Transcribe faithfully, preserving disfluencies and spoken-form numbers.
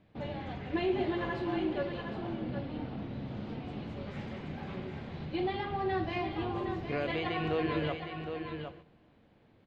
May malakas yung main doon. Yun na lang muna, Ben. Grabe, lindol, lindol, lindol.